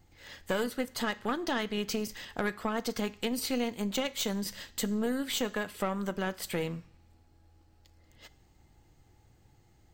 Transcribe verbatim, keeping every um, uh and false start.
Those with type one diabetes are required to take insulin injections to move sugar from the bloodstream.